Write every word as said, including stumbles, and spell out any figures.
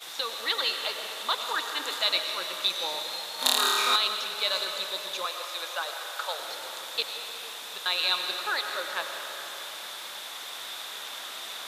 So really, much more sympathetic toward the people who were trying to get other people to join the suicide cult than I am the current protesters.